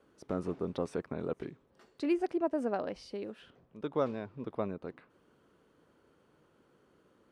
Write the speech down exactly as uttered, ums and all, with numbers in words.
spędzę ten czas jak najlepiej. Czyli zaklimatyzowałeś się już? Dokładnie, dokładnie tak.